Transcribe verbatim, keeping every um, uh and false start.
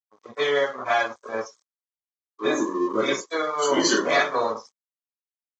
Ethereum has this. This Ooh, these two candles